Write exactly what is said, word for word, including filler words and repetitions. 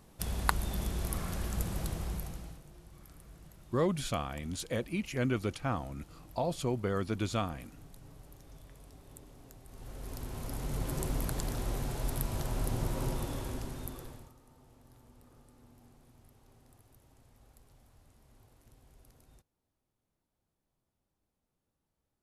Road signs at each end of the town also bear the design.